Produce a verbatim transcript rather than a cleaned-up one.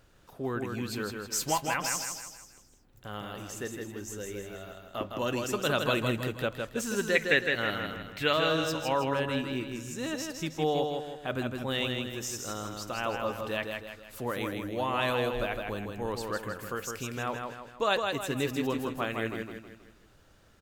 Cord user Swamp Mouse. Uh, he said it was a, uh, a buddy, something about buddy, buddy cooked up. This is a deck that um, does already exist. People have been playing this um, style of deck for a while, back when Boros Record first came out. But it's a nifty one for Pioneer.